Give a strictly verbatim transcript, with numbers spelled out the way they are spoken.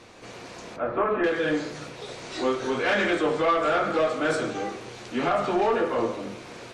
Associating with, with enemies of God and God's messenger, you have to worry about them.